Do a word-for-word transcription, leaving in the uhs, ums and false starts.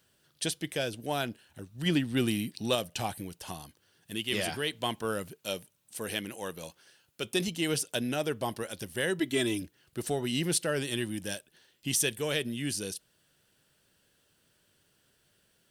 just because, one, I really, really loved talking with Tom. And he gave yeah. us a great bumper of, of for him in Orville. But then he gave us another bumper at the very beginning, before we even started the interview, that he said, go ahead and use this.